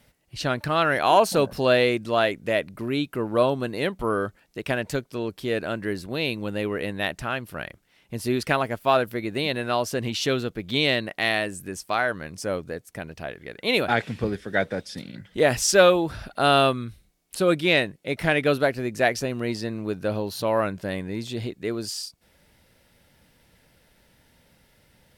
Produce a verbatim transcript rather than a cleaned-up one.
Sean Connery also played like that Greek or Roman emperor that kind of took the little kid under his wing when they were in that time frame. And so he was kind of like a father figure then, and all of a sudden he shows up again as this fireman. So that's kind of tied together. Anyway. I completely forgot that scene. Yeah, so um, so again, it kind of goes back to the exact same reason with the whole Sauron thing. These It was...